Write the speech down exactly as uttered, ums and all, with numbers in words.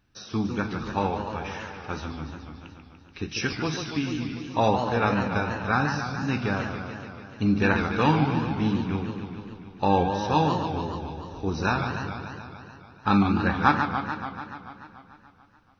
صورت خاکش فزود که چه خسبی آخرم در رزم نگر، این درختان بین و آساد و خزر امر حق